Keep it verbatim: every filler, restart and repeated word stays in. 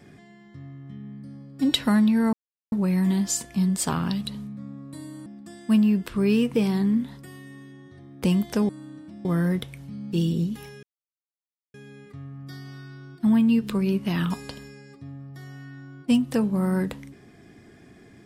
and turn your awareness inside. When you breathe in, think the word be. And when you breathe out, think the word